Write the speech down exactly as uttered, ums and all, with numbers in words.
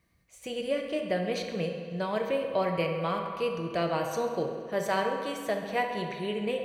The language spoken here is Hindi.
सीरिया के दमिश्क में नॉर्वे और डेनमार्क के दूतावासों को हजारों की संख्या की भीड़ ने